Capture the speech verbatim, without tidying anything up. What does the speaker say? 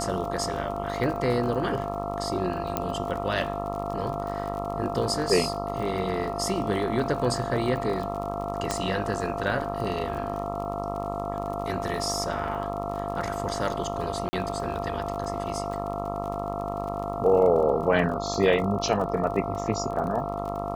es algo que hace la, la gente normal, sin ningún superpoder, ¿no? Entonces, sí, eh, sí pero yo, yo te aconsejaría que, que si antes de entrar eh, entres a, a reforzar tus conocimientos en matemáticas y física. Oh, bueno, sí, hay mucha matemática y física, ¿no?